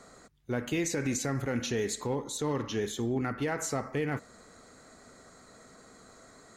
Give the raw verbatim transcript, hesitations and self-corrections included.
La chiesa di San Francesco sorge su una piazza appena